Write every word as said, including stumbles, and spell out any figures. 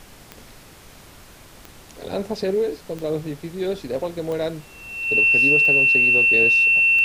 Lanzas héroes contra los edificios y da igual que mueran. El objetivo está conseguido, que es